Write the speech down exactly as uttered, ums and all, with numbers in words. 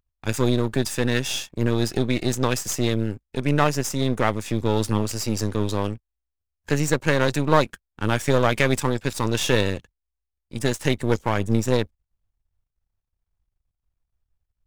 I thought, you know, good finish. You know, it'll be it's nice to see him. It'll be nice to see him grab a few goals now as the season goes on, because he's a player I do like, and I feel like every time he puts on the shirt, he does take it with pride, and he's there.